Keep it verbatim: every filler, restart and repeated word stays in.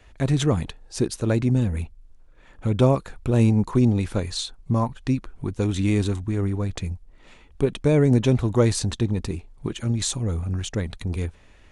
At his right sits the Lady Mary, her dark, plain, queenly face marked deep with those years of weary waiting, but bearing the gentle grace and dignity which only sorrow and restraint can give.